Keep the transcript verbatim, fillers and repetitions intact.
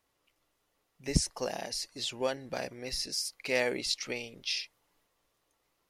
This class is run by Missus Carrie Strange.